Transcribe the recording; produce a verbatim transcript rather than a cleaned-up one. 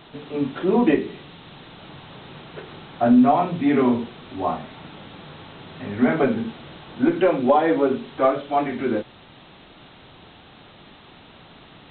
included a non-zero y. And remember, this little term y was corresponding to the